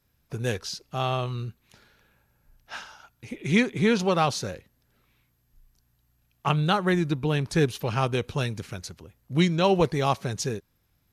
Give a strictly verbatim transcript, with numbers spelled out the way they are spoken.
the Knicks. Um, here, here's what I'll say. I'm not ready to blame Tibbs for how they're playing defensively. We know what the offense is.